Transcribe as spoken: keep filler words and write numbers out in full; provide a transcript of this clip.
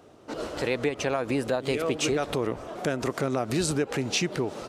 Trebuie acel aviz dat explicit? E obligatoriu, pentru că la avizul de principiu